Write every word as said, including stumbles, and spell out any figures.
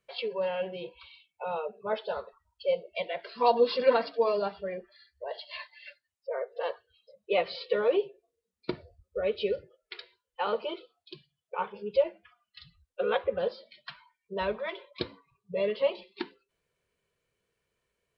actually went on the uh, Marshtomp tin, and I probably should not spoil that for you, but sorry for that. We have Starly, Raichu, Elekid, Rakavita, Electabuzz, Loudred, Meditite,